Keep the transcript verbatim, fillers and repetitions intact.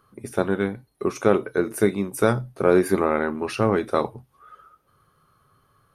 Izan ere, euskal eltzegintza tradizionalaren musa baitago.